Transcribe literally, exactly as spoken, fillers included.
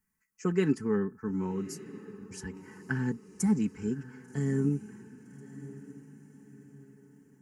She'll get into her, her modes. She's like, uh, Daddy Pig, um...